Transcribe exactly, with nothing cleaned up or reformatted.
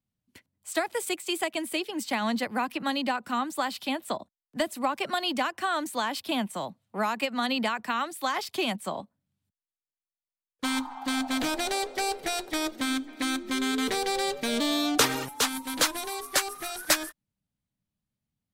Start the sixty-second savings challenge at rocketmoney.com slash cancel. That's rocketmoney.com slash cancel. rocketmoney.com slash cancel.